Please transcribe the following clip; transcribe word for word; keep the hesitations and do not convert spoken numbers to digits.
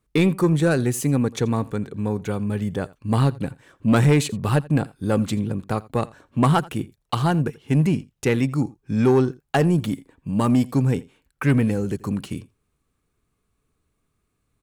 ꯏꯪ ꯀꯨꯝꯖꯥ ꯂꯤꯁꯤꯡ ꯑꯃ ꯆꯃꯥꯄꯟ ꯃꯧꯗ꯭ꯔꯥ ꯃꯔꯤꯗ ꯃꯍꯥꯛꯅ ꯃꯍꯦꯁ ꯚꯠꯅ ꯂꯝꯖꯤꯡ ꯂꯝꯇꯥꯛꯄ ꯃꯍꯥꯛꯀꯤ ꯑꯍꯥꯟꯕ ꯍꯤꯟꯗꯤ ꯇꯦꯂꯨꯒꯨ ꯂꯣꯜ ꯑꯅꯤꯒꯤ ꯃꯃꯤ ꯀꯨꯝꯍꯩ ꯀ꯭ꯔꯤꯃꯤꯅꯦꯜꯗ ꯀꯨꯝꯈꯤ꯫